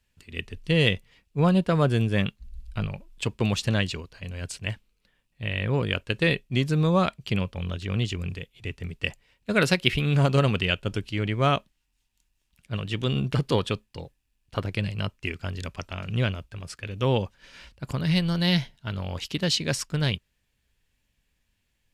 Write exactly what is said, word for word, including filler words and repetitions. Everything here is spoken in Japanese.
入れてて、上ネタは全然あのチョップもしてない状態のやつね、えー、をやってて、リズムは昨日と同じように自分で入れてみて、だからさっきフィンガードラムでやった時よりはあの自分だとちょっと叩けないなっていう感じのパターンにはなってますけれど、この辺のね、あの引き出しが少ない